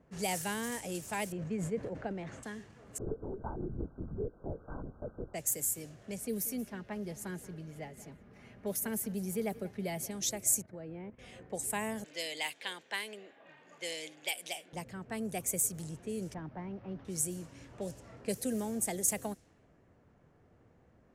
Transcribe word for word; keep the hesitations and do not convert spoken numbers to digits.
de l'avant et faire des visites aux commerçants. C'est accessible, mais c'est aussi une campagne de sensibilisation. Pour sensibiliser la population, chaque citoyen, pour faire de la campagne de, de, la, de, la, de la campagne d'accessibilité une campagne inclusive, pour que tout le monde, ça, ça compte.